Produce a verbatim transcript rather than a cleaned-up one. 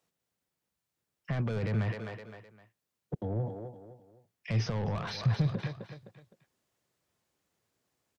ห้าเบอร์ได้ไหมโอ้ไฮโซอ่ะ